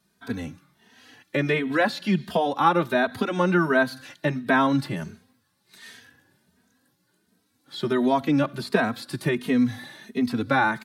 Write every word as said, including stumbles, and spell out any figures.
happening. And they rescued Paul out of that, put him under arrest, and bound him. So they're walking up the steps to take him into the back.